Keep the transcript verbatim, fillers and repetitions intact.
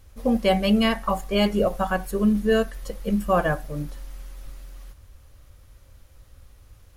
Untersuchung der Menge, auf der die Operation wirkt, im Vordergrund.